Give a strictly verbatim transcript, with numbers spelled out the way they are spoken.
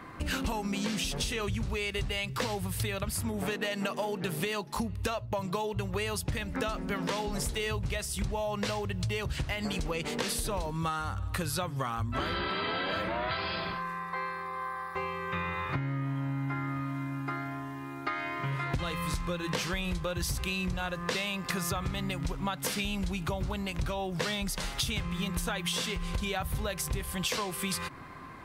Homie, you should chill, you weirder than Cloverfield. I'm smoother than the old DeVille, cooped up on golden wheels, pimped up and rolling still. Guess you all know the deal. Anyway, it's all mine, cause I rhyme, right? Life is but a dream, but a scheme, not a thing. Cause I'm in it with my team, we gon' win it, gold rings. Champion type shit, yeah, I flex different trophies.